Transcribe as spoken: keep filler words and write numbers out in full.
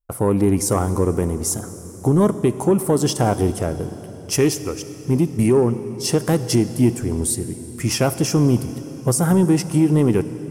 دفعه لیریکس آهنگا رو بنویسم. گونار به کل فازش تغییر کرده بود. چشم داشت. میدید بیورن چقدر جدیه توی موسیقی. پیشرفتشو میدید. واسه همین بهش گیر نمیداد.